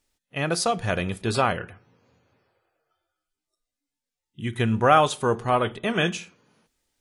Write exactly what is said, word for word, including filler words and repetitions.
and a subheading if desired. You can browse for a product image